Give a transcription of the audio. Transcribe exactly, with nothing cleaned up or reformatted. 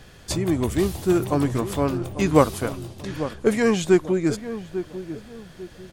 Sim, amigo ouvinte, ao microfone Eduardo Ferro. Aviões da coligação.